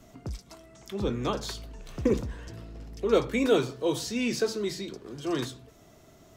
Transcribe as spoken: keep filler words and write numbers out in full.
Those are nuts. Those are peanuts. Oh, seeds, sesame seed joints.